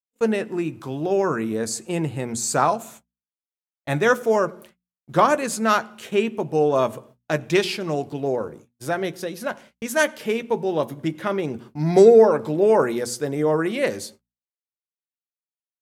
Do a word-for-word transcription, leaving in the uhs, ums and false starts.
infinitely glorious in himself, and therefore God is not capable of additional glory. Does that make sense? He's not, he's not capable of becoming more glorious than he already is.